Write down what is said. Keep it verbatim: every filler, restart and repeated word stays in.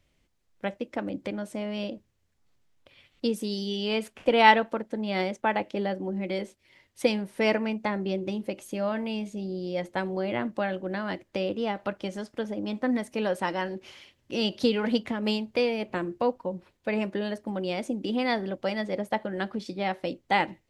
Prácticamente no se ve. Y sí es crear oportunidades para que las mujeres se enfermen también de infecciones y hasta mueran por alguna bacteria, porque esos procedimientos no es que los hagan eh, quirúrgicamente tampoco. Por ejemplo, en las comunidades indígenas lo pueden hacer hasta con una cuchilla de afeitar.